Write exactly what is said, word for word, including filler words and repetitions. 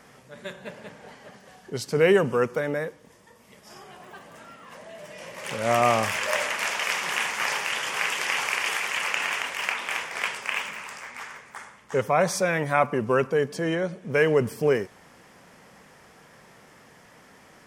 Is today your birthday, Nate? Yes. Yeah. If I sang happy birthday to you, they would flee.